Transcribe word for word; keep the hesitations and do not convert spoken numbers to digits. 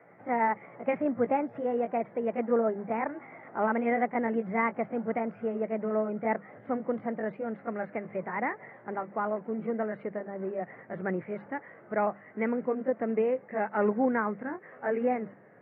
eh, aquesta impotència i aquest, i aquest dolor intern, la manera de canalitzar aquesta impotència i aquest dolor intern són concentracions com les que hem fet ara, en el qual el conjunt de la ciutadania es manifesta, però anem en compte també que algun altre, aliens